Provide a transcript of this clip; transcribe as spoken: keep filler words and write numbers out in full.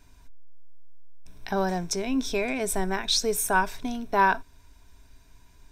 And what I'm doing here is I'm actually softening that